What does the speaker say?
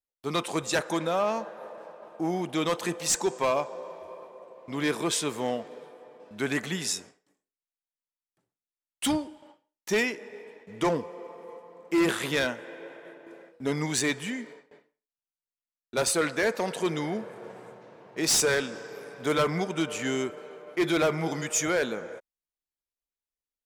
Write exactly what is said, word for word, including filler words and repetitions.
de notre diaconat ou de notre épiscopat, nous les recevons de l'Église. Tout est don et rien ne nous est dû. La seule dette entre nous est celle de l'amour de Dieu et de l'amour mutuel.